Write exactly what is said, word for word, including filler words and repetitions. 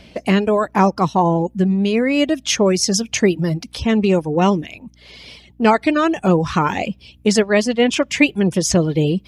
and or alcohol, the myriad of choices of treatment can be overwhelming. Narconon Ojai is a residential treatment facility